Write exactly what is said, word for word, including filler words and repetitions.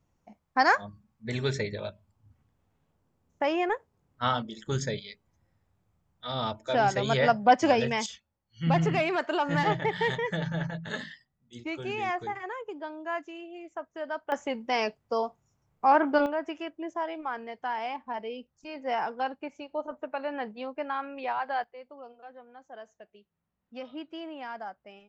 है ना? हाँ, बिल्कुल सही जवाब। सही है ना? हाँ, बिल्कुल सही है। हाँ, आपका भी चलो, सही है। मतलब बच गई मैं। नॉलेज। बच गई मतलब मैं। क्योंकि बिल्कुल ऐसा बिल्कुल। है ना कि गंगा जी ही सबसे ज्यादा प्रसिद्ध है एक तो। और गंगा जी की इतनी सारी मान्यता है, हर एक चीज है। अगर किसी को सबसे पहले नदियों के नाम याद आते हैं तो गंगा, जमुना, सरस्वती, यही तीन याद आते हैं।